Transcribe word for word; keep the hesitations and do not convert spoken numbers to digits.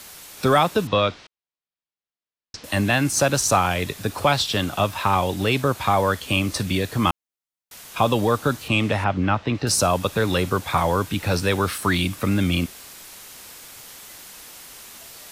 Throughout the book, and then set aside the question of how labor power came to be a commodity, how the worker came to have nothing to sell but their labor power because they were freed from the means